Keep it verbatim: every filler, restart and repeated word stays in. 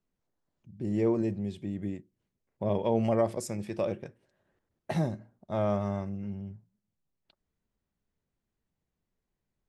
بيولد مش بيبيض. واو، اول مره اعرف اصلا ان في طائر كده. أم...